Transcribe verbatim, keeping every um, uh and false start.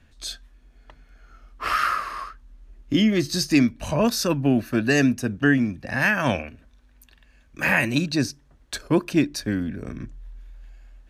He was just impossible for them to bring down. Man, he just took it to them.